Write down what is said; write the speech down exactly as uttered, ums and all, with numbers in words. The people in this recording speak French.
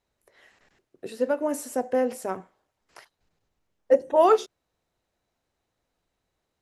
Je sais pas comment ça s'appelle ça. Cette poche,